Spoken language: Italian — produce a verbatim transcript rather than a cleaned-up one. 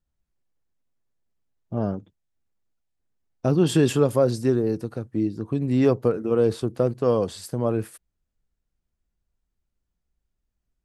Ah. Ah, tu sei sulla fase di rete, ho capito. Quindi io per- dovrei soltanto sistemare il